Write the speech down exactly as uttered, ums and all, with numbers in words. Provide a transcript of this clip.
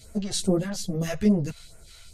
students mapping